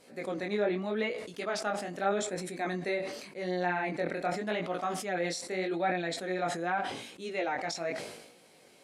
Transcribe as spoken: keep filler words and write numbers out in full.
de contenido al inmueble y que va a estar centrado específicamente en la interpretación de la importancia de este lugar en la historia de la ciudad y de la Casa de